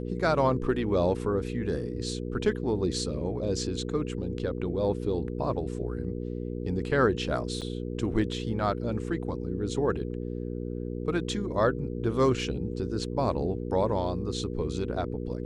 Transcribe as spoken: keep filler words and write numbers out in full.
He got on pretty well for a few days, particularly so as his coachman kept a well-filled bottle for him in the carriage house, to which he not unfrequently resorted. But a too ardent devotion to this bottle brought on the supposed apoplexy.